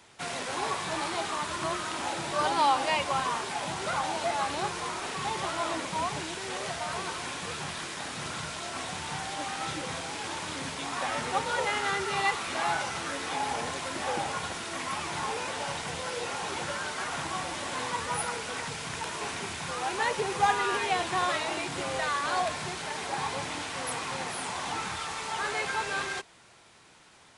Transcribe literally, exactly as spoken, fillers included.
Ủa lò ghê quá à. Cảm ơn anh anh đi đấy. Anh nói chuyện con anh đi à thôi.